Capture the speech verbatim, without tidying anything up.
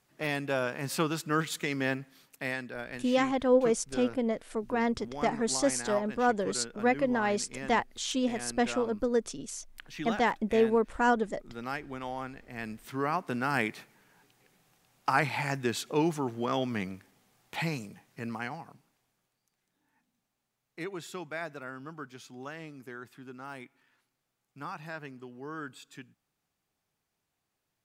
And uh, and so this nurse came in. And, uh, and Tia had always taken it for granted that her sister and brothers a, a recognized that she had and, special um, abilities and left. that they and were proud of it. The night went on, and throughout the night, I had this overwhelming pain in my arm. It was so bad that I remember just laying there through the night, not having the words to